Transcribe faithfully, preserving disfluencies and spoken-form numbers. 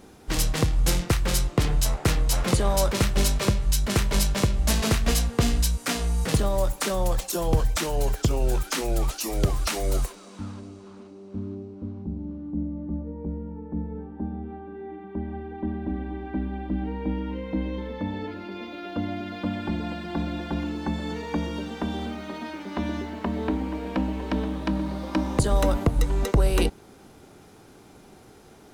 Don't, don't, don't, don't, don't, don't, don't, don't, don't. Don't wait.